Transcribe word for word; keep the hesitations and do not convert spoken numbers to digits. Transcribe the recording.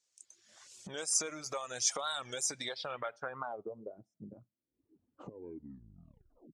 نصف روز دانشگاه هم، نصف دیگه شم بچه های مردم درس میدن.